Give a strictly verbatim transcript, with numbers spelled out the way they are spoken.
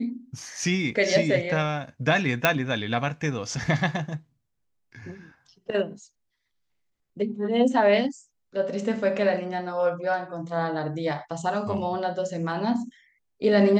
Sí, Quería sí, seguir. estaba. Dale, dale, dale, la parte dos. Chiste dos. Después de esa vez, lo triste fue que la niña no volvió a encontrar a la ardilla. Pasaron como Oh, unas dos semanas y la niña